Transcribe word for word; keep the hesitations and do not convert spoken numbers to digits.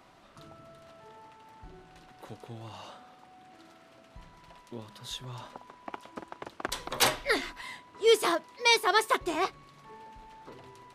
ここは私は勇者目覚ましたって？